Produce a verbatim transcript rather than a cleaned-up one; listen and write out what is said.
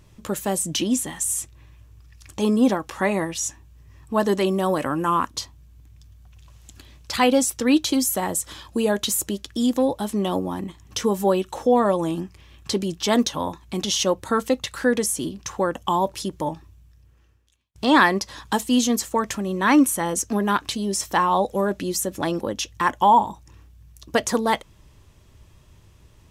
profess Jesus. They need our prayers, whether they know it or not. Titus three two says, we are to speak evil of no one, to avoid quarreling, to be gentle, and to show perfect courtesy toward all people. And Ephesians four twenty-nine says we're not to use foul or abusive language at all, but to let